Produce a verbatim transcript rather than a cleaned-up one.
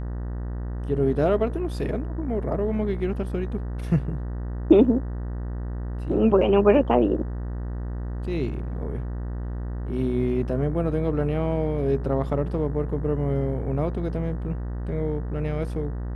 Quiero evitar, aparte no sé, ando como raro, como que quiero estar solito. Sí, Bueno, pero está bien. sí, obvio. Y también, bueno, tengo planeado eh, trabajar harto para poder comprarme un auto, que también pl- tengo planeado eso